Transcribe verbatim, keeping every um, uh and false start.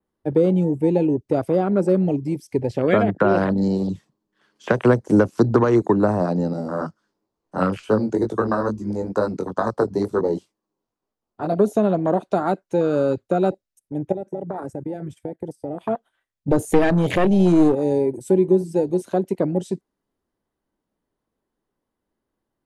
مباني وفلل وبتاع، فهي عامله زي المالديفز كده، شوارع فانت كده. يعني شكلك لفيت دبي كلها يعني. انا انا مش فاهم انت جبت كل المعلومات دي منين. انت انت كنت قعدت قد ايه في دبي؟ انا بص، انا لما رحت قعدت ثلاث من ثلاث لاربع اسابيع، مش فاكر الصراحه. بس يعني خالي، آه، سوري، جوز جوز خالتي كان مرشد